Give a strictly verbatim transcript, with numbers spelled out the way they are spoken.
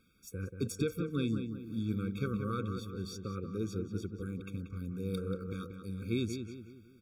It's definitely, you know, Kevin Rogers has started, there's a, there's a brand campaign there about, you know, he's,